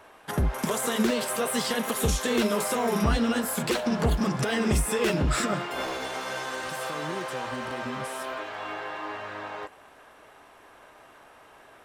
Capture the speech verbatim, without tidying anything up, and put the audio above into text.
Was ein Nichts, lass ich einfach so stehen. Außer um meinen eins zu getten, braucht man deine nicht sehen. Das war Real Talk übrigens.